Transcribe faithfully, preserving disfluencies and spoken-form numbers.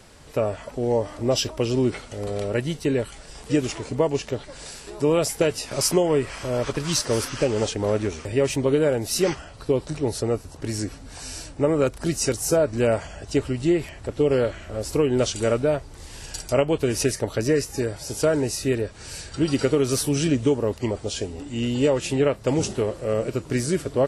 Это о наших пожилых родителях, дедушках и бабушках должна стать основой патриотического воспитания нашей молодежи. Я очень благодарен всем, кто откликнулся на этот призыв. Нам надо открыть сердца для тех людей, которые строили наши города, работали в сельском хозяйстве, в социальной сфере, люди, которые заслужили доброго к ним отношения. И я очень рад тому, что этот призыв, эту